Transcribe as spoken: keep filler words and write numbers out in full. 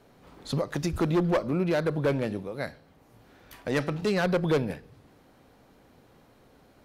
Sebab ketika dia buat dulu, dia ada pegangan juga kan. Yang penting ada pegangan.